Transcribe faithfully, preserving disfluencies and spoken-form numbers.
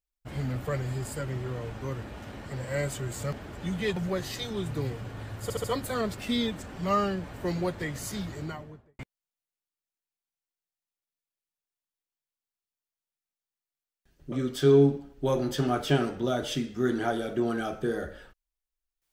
him in front of his seven-year-old daughter? And the answer is simple. You get what she was doing. So sometimes kids learn from what they see and not what they YouTube, welcome to my channel, Black Sheep Gritting. How y'all doing out there?